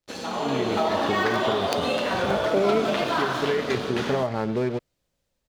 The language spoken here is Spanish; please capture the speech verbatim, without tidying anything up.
Administración de empresas. Okay. Siempre estuve trabajando en